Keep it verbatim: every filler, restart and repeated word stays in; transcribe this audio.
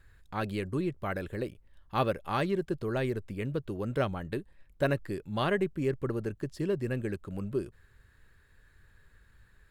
ஆகிய டூயட் பாடல்களை அவர் ஆயிரத்து தொள்ளாயிரத்து எண்பத்து ஒன்றாம் ஆண்டு தனக்கு மாரடைப்பு ஏற்படுவதற்குச் சில தினங்களுக்கு முன்பு.